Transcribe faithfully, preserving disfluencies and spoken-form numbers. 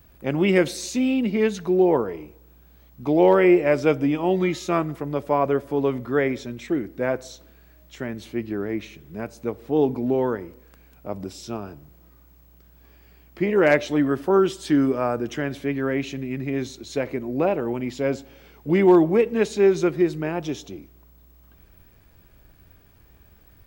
And we have seen His glory, glory as of the only Son from the Father, full of grace and truth. That's transfiguration. That's the full glory of the Son. Peter actually refers to uh, the transfiguration in his second letter when he says, "We were witnesses of His majesty."